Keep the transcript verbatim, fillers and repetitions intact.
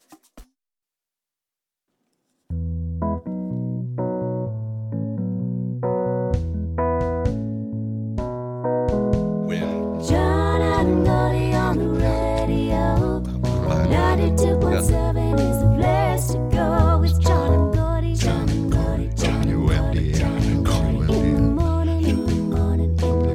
John and Goldie on the radio. ninety-two point seven is the place to go. It's John and Goldie, John and Goldie, John and Goldie, John and Goldie. In the morning, in the morning, in the